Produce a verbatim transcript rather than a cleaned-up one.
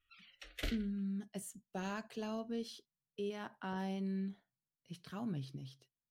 Mm, Es war, glaube ich, eher ein, ich traue mich nicht.